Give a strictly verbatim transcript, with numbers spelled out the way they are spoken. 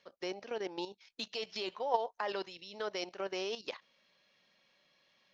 dentro de mí y que llegó a lo divino dentro de ella.